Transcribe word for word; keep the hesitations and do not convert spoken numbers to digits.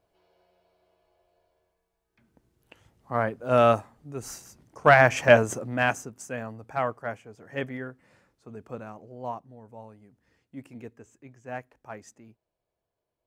All right, uh, this crash has a massive sound. The power crashes are heavier, so they put out a lot more volume. You can get this exact Paiste